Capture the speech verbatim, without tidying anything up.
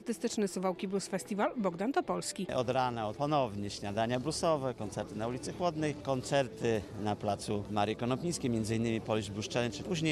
Artystyczny Suwałki Blues Festival Bogdan Topolski. Od rana ponownie śniadania bluesowe, koncerty na ulicy Chłodnej, koncerty na placu Marii Konopnickiej, między innymi Polish Blues Challenge. Później